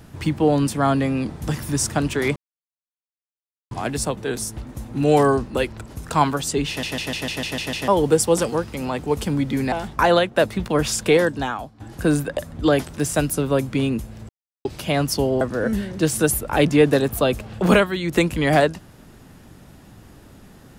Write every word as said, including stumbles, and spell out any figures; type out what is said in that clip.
people and surrounding like this country. I just hope there's more like conversation. Oh, this wasn't working, like what can we do now? I like that people are scared now, because like the sense of like being canceled, whatever. Mm-hmm. Just this idea that it's like whatever you think in your head,